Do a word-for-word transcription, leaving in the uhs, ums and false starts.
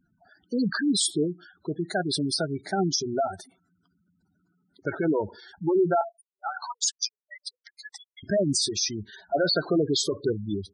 In Cristo quei peccati sono stati cancellati. Per quello voglio dare a consecci, penseci adesso a quello che sto per dirti.